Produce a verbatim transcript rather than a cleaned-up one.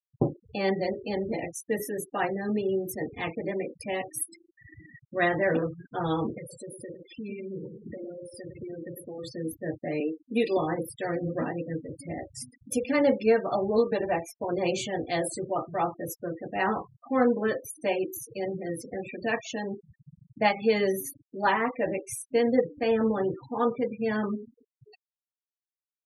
and an index. This is by no means an academic text. Rather, um, it's just a few things, a few of the sources that they utilized during the writing of the text. To kind of give a little bit of explanation as to what brought this book about, Kornbluth states in his introduction that his lack of extended family haunted him,